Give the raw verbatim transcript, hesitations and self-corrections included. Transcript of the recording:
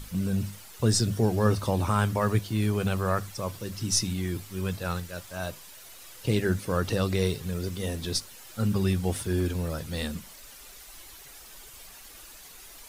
and then a place in Fort Worth called Heim Barbecue. Whenever Arkansas played T C U, we went down and got that catered for our tailgate, and it was, again, just unbelievable food, and we're like, man,